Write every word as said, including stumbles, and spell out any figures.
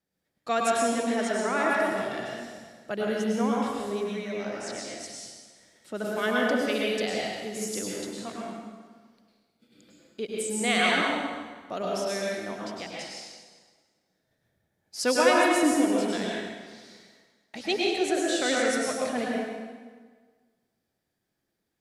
God's kingdom has arrived on earth, but it is not fully realized yet, for the final defeat of death is still to come. It's now, but also not yet. So why is this important to know? I think because it shows us what kind of